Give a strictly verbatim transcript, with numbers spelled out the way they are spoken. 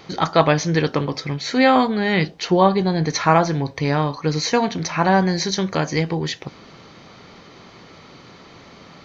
아까 말씀드렸던 것처럼 수영을 좋아하긴 하는데 잘하진 못해요. 그래서 수영을 좀 잘하는 수준까지 해보고 싶었어요.